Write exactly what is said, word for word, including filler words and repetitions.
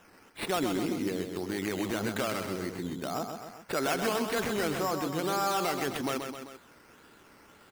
시간이 예, 또 우리에게 오지 않을까라는 생각이 듭니다. 자, 라디오 함께 하시면서 좀 편안하게 주말